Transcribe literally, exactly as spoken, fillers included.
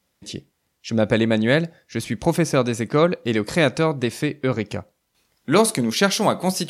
Je m'appelle Emmanuel, je suis professeur des écoles et le créateur d'Effet Eureka. Lorsque nous cherchons à constituer